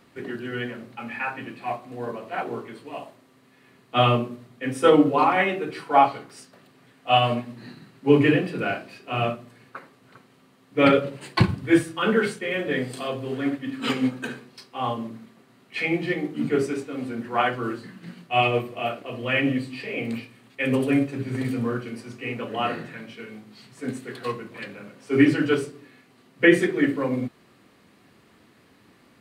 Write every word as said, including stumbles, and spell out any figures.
that you're doing, and I'm happy to talk more about that work as well. Um, and so why the tropics? Um, we'll get into that. Uh, the, this understanding of the link between um, changing ecosystems and drivers of, uh, of land use change and the link to disease emergence has gained a lot of attention since the COVID pandemic. So these are just basically from